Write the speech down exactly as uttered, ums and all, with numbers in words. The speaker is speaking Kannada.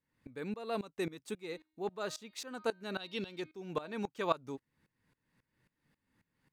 ಬೆಂಬಲ ಮತ್ತೆ ಮೆಚ್ಚುಗೆ ಒಬ್ಬ ಶಿಕ್ಷಣ ತಜ್ಞನಾಗಿ ನಂಗೆ ತುಂಬಾನೇ ಮುಖ್ಯವಾದ್ದು.